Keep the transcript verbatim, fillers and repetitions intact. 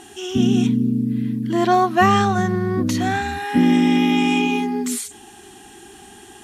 Little Valentine.